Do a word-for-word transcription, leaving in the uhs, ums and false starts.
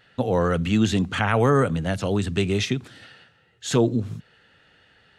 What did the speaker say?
or abusing power. I mean, that's always a big issue. So